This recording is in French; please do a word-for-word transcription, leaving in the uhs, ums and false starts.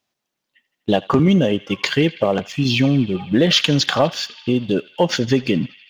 La commune a été créée par la fusion de Bleskensgraaf et de Hofwegen.